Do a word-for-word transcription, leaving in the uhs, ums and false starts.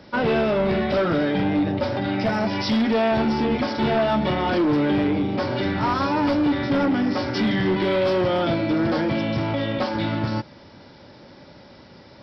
Parade cost you dancing, stand my way. I promise to go under it.